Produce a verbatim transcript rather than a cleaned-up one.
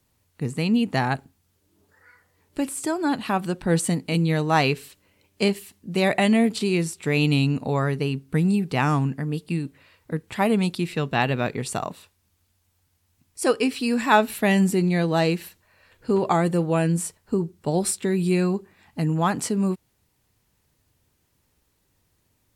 because they need that, but still not have the person in your life if their energy is draining or they bring you down or make you or try to make you feel bad about yourself. So if you have friends in your life who are the ones who bolster you and want to move,